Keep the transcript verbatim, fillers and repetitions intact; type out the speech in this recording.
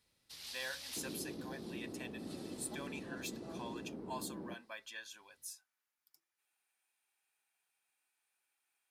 there and subsequently attended Stonyhurst College, also run by Jesuits.